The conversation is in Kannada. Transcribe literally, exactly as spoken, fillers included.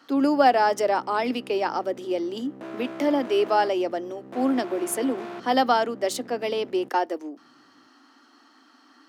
ತುಳುವ ರಾಜರ ಆಳ್ವಿಕೆಯ ಅವಧಿಯಲ್ಲಿ ವಿಠ್ಠಲ ದೇವಾಲಯವನ್ನು ಪೂರ್ಣಗೊಳಿಸಲು ಹಲವಾರು ದಶಕಗಳೇ ಬೇಕಾದವು.